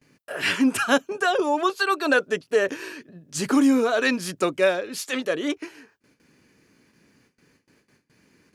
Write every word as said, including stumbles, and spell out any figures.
だんだん面白くなってきて、自己流アレンジとかしてみたり。